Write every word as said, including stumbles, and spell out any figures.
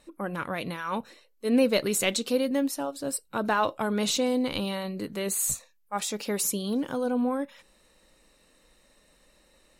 or not right now, then they've at least educated themselves as, about our mission and this foster care scene a little more.